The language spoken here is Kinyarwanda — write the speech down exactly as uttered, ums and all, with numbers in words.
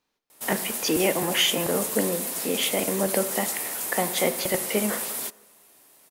amfitiye umushinga wo kunyigisha imodoka akanshakira permis